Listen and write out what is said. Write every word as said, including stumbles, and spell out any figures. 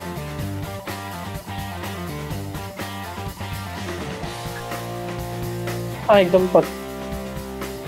हाँ एकदम पर